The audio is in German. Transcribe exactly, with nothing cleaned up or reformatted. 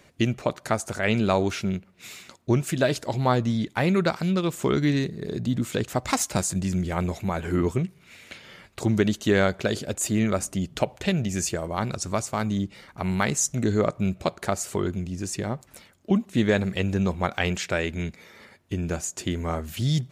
in Podcast reinlauschen und vielleicht auch mal die ein oder andere Folge, die du vielleicht verpasst hast in diesem Jahr, nochmal hören. Drum werde ich dir gleich erzählen, was die Top zehn dieses Jahr waren. Also was waren die am meisten gehörten Podcast-Folgen dieses Jahr. Und wir werden am Ende nochmal einsteigen in das Thema, wie